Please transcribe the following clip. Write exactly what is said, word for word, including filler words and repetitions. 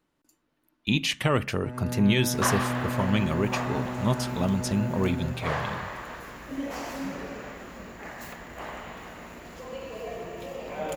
Each character continues as if performing a ritual, not lamenting or even carrying.